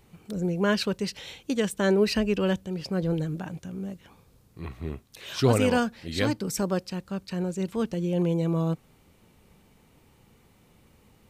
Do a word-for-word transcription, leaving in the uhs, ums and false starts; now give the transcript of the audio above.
az még más volt, és így aztán újságíró lettem, és nagyon nem bántam meg. Uh-huh. Soha azért nem. a Igen? sajtószabadság kapcsán azért volt egy élményem a